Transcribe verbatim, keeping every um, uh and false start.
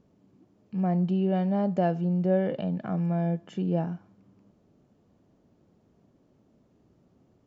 Manindra Davinder and Amartya